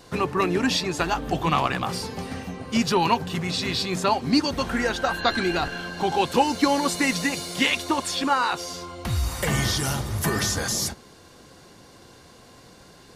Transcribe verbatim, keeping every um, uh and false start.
のプロによる審査が行われます。以上の厳しい審査を見事クリアしたに組がここ東京のステージで激突します。 Asia ブイエス